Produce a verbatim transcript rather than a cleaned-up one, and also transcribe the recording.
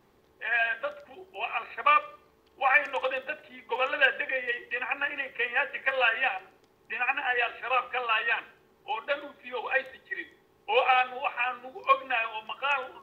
dadku waa al-shabaab waxay noqdeen dadkii gobolada degayay dhinacna inay kenyaati ka laayaan dhinacna ay al-shabaab ka laayaan oo dhan u fiyo ay jirin oo aan waxaan ugu ognahay oo maqaal